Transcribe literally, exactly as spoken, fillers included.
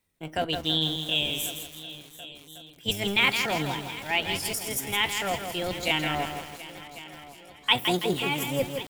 And Kobe Dean is, he's a natural one, right? He's just this natural field general. I think he has the